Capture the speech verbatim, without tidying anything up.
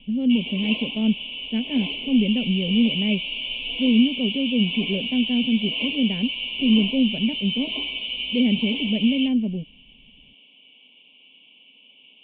hơn một phẩy hai triệu con, giá cả không biến động nhiều như hiện nay. Dù nhu cầu tiêu dùng thịt lợn tăng cao trong dịp Tết Nguyên đán thì nguồn cung vẫn đáp ứng tốt để hạn chế dịch bệnh lây lan vào vùng